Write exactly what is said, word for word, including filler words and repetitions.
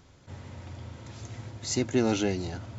все приложения